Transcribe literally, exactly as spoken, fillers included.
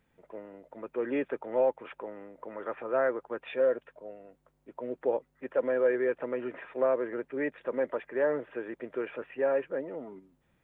com, com uma toalhita, com óculos, com, com uma garrafa de água, com uma t-shirt com, e com o pó. E também vai haver também os insufláveis gratuitos também para as crianças e pinturas faciais. Bem, um,